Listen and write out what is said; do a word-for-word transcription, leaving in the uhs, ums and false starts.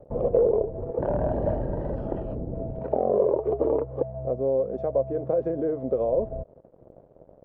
Also ich habe auf jeden Fall den Löwen drauf.